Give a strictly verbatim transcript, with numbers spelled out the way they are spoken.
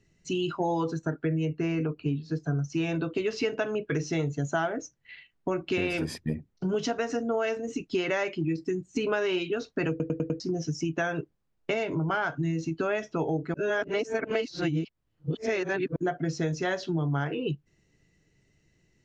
hijos, estar pendiente de lo que ellos están haciendo, que ellos sientan mi presencia, ¿sabes? Sí, sí, Porque sí. muchas veces no es ni siquiera de que yo esté encima de ellos, pero si necesitan, eh, mamá, necesito esto, o que necesito la presencia de su mamá ahí.